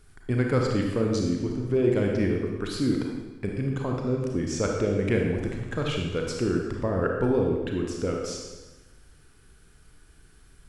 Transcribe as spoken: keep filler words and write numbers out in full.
in a gusty frenzy with a vague idea of pursuit, and incontinently sat down again with a concussion that stirred the bar below to its depths.